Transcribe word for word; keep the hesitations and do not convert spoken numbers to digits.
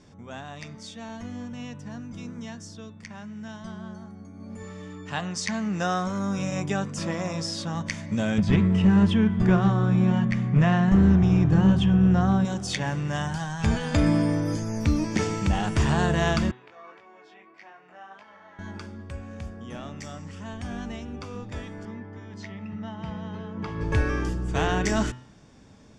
와인잔에 담긴 약속 하나 항상 너의 곁에서 널 지켜줄 거야 날 믿어준 너였잖아 나 바라는 건 오직 하나 영원한 행복을 꿈꾸지만 화려